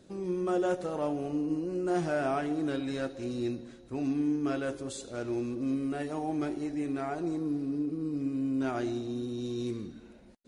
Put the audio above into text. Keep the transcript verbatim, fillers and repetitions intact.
ثم لترونها عين اليقين ثم لتسألن يومئذ عن النعيم.